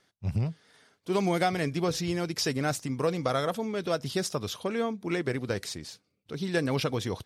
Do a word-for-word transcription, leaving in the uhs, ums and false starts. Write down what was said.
Mm-hmm. Τούτο που μου έκαμε εντύπωση είναι ότι ξεκινά στην πρώτη παράγραφο με το ατυχέστατο σχόλιο που λέει περίπου τα εξής. Το χίλια εννιακόσια είκοσι οκτώ